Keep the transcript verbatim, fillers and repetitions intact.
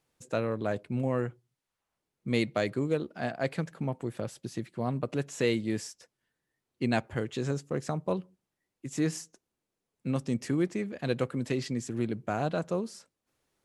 that are like more made by Google. I, I can't come up with a specific one, but let's say just in-app purchases, for example, it's just not intuitive and the documentation is really bad at those.